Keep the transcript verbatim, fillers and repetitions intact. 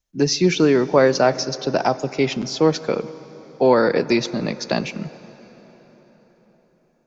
This usually requires access to the application's source code, or at least an extension.